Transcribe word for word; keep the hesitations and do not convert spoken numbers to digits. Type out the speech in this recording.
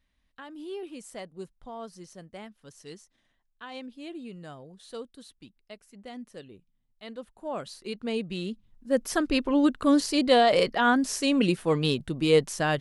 I'm here, he said with pauses and emphasis. I am here, you know, so to speak, accidentally. And of course, it may be that some people would consider it unseemly for me to be at such